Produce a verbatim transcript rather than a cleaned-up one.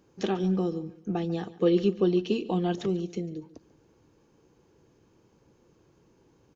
kontra egingo du, baina poliki-poliki onartu egiten du.